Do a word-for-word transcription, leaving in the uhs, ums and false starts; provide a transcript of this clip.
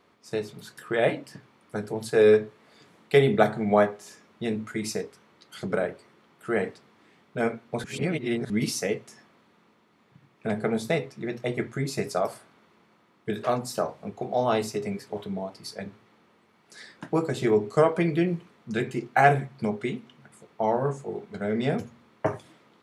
says ons create, dat ons ken die black and white een preset gebruik, create. Nou, ons kan hier reset, en dan kan ons net, jy weet, uit jou presets af, jy dit aanstel, dan kom al die settings outomaties in. Ook as jy wil cropping doen, druk die R knoppie, R vir Romeo,